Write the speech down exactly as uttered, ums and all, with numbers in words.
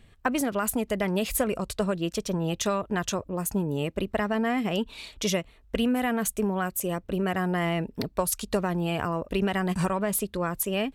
aby sme vlastne teda nechceli od toho dieťaťa niečo, na čo vlastne nie je pripravené, hej. Čiže primeraná stimulácia, primerané poskytovanie alebo primerané hrové situácie